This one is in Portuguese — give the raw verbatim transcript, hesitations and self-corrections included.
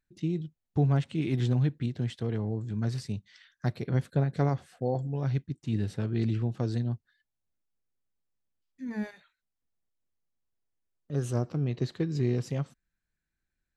sentido, por mais que eles não repitam a história, óbvio, mas assim, aque- vai ficando aquela fórmula repetida, sabe? Eles vão fazendo. É, exatamente, é isso que eu ia dizer, assim, a-